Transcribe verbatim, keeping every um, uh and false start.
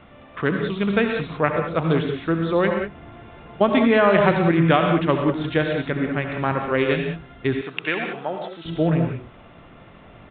shrimps, I was going to say, some crabs. Um, there's some shrimps, sorry. One thing the A I hasn't really done, which I would suggest if you're going to be playing Commander for Aiden, is to build multiple spawning.